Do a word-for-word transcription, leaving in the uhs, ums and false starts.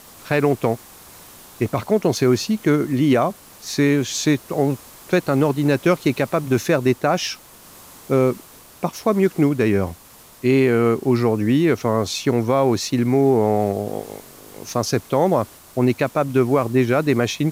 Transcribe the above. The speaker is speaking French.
très longtemps. Et par contre, on sait aussi que l'I A, c'est, c'est en fait un ordinateur qui est capable de faire des tâches, euh, parfois mieux que nous d'ailleurs. Et euh, aujourd'hui, enfin, si on va au Silmo en fin septembre, on est capable de voir déjà des machines